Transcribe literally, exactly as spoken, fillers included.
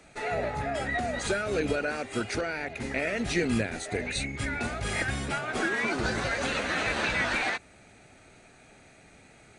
Sally went out for track and gymnastics.